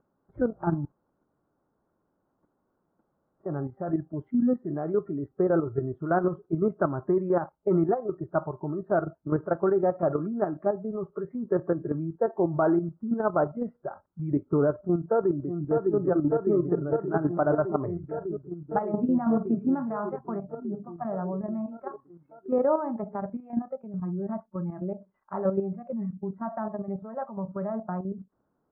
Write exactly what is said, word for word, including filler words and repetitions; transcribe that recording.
Analizar el posible escenario que le espera a los venezolanos en esta materia en el año que está por comenzar, nuestra colega Carolina Alcalde nos presenta esta entrevista con Valentina Ballesta, directora adjunta de Investigación de Amnistía Internacional para las Américas. Valentina, muchísimas gracias por estos minutos para La Voz de América. Quiero empezar pidiéndote que nos ayudes a exponerle a la audiencia que nos escucha tanto en Venezuela como fuera del país